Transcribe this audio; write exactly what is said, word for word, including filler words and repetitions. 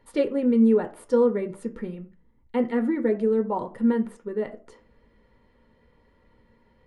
Stately minuet still reigned supreme, and every regular ball commenced with it.